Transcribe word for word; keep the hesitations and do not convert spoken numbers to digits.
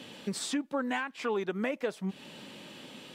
supernaturally to make us